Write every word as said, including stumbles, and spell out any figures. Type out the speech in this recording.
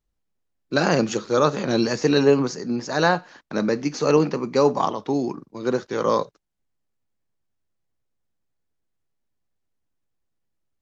لا هي مش اختيارات، احنا الاسئله اللي بس- نسالها، انا بديك سؤال وانت بتجاوب على طول من غير اختيارات.